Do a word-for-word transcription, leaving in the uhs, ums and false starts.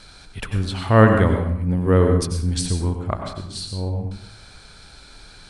It was hard going in the roads of Mister Wilcox's soul.